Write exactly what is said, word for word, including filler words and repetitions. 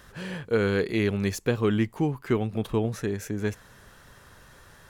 Euh, et on espère l'écho que rencontreront ces, ces